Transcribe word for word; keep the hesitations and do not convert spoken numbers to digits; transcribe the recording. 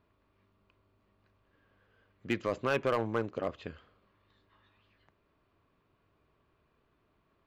битва снайперов в майнкрафте